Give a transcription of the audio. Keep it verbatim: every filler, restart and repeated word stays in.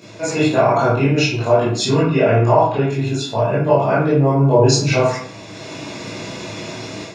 Anlässlich der akademischen Tradition, die ein nachträgliches Verändern angenommener Wissenschaftlicher